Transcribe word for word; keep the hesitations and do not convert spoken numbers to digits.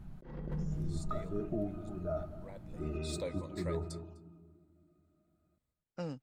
Steele. Stoke on Trent. Mm.